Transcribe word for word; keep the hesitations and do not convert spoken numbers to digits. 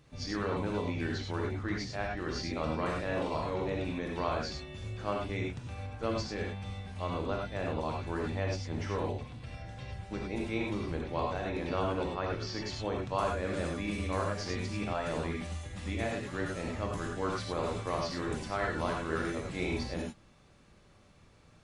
zero millimeters for increased accuracy on right analog O N E mid-rise, concave, thumbstick, on the left analog for enhanced control. With in-game movement while adding a nominal height of six point five millimeters B E R X A T I L E, the added grip and comfort works well across your entire library of games and